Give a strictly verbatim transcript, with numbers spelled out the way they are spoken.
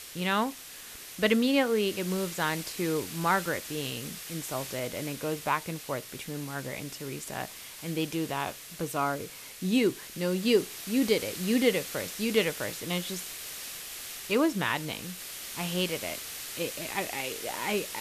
you know? But immediately it moves on to Margaret being insulted, and it goes back and forth between Margaret and Teresa, and they do that bizarre, you, no you, you did it, you did it first, you did it first, and it's just, it was maddening. I hated it. It, I, I, I,